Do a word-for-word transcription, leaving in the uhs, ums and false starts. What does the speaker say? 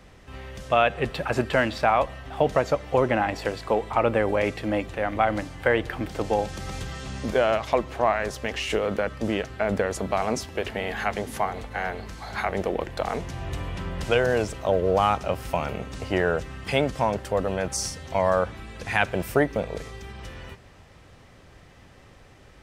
But it, as it turns out, whole price organizers go out of their way to make their environment very comfortable. The whole price makes sure that we, uh, there's a balance between having fun and having the work done. There is a lot of fun here. Ping pong tournaments are happen frequently.